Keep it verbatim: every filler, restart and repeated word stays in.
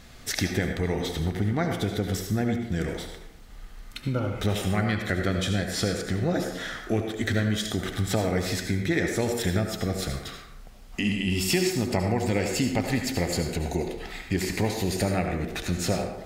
темпы роста, мы понимаем, что это восстановительный рост. Да. Потому что в момент, когда начинается советская власть, от экономического потенциала Российской империи осталось тринадцать процентов. И, естественно, там можно расти и по тридцать процентов в год, если просто восстанавливать потенциал.